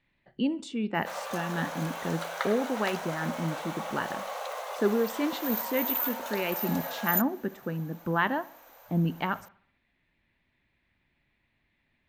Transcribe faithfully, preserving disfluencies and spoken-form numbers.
into that stoma, and it goes all the way down into the bladder. So we're essentially surgically creating a channel between the bladder and the outside